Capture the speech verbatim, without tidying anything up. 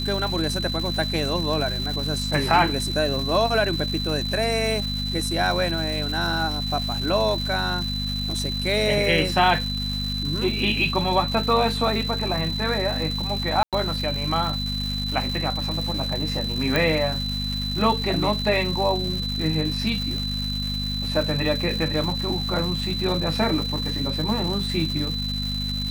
que una hamburguesa te puede costar que dos dólares, una cosa así. Exacto. Una hamburguesita de dos dólares, un pepito de tres, que sea, bueno, eh, unas papas locas, no sé qué. Exacto. Uh-huh. y, y, y como va a estar todo eso ahí para que la gente vea, es como que, ah, bueno, se anima, la gente que va pasando por la calle se anima y vea. Lo que También. no tengo aún es el sitio. O sea, tendría que, tendríamos que buscar un sitio donde hacerlo, porque si lo hacemos en un sitio,